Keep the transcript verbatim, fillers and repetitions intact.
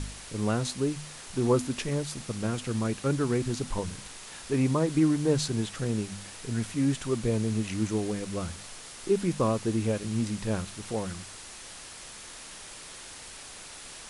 And lastly, there was the chance that the master might underrate his opponent, that he might be remiss in his training and refuse to abandon his usual way of life, if he thought that he had an easy task before him.